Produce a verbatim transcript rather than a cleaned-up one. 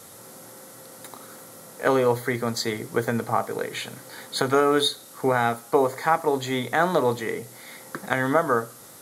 allele frequency within the population. So those who have both capital G and little g, and remember,